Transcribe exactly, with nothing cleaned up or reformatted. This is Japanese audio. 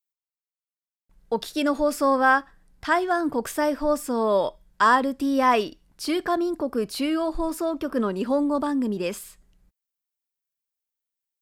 お聞きの放送は台湾国際放送 アールティーアイ 中華民国中央放送局の日本語番組です。